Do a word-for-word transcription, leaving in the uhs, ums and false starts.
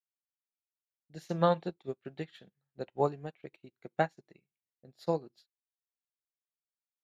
This amounted to a prediction that volumetric heat capacity in solids